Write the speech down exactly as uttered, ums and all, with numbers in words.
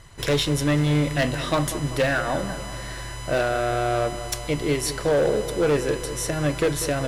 Applications menu and hunt down. Uh, it is called, what is it? Sound good, sound